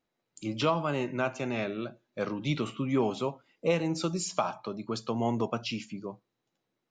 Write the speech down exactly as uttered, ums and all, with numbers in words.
Il giovane Nathaniel, erudito studioso, era insoddisfatto di questo mondo pacifico.